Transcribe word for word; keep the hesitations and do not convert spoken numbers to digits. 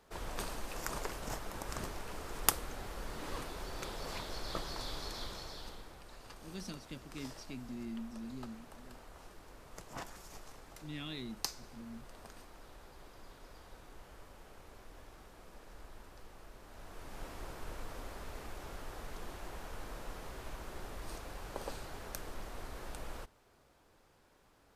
En vrai, c'est un truc apocalyptique avec des, des aliens. Mais arrête.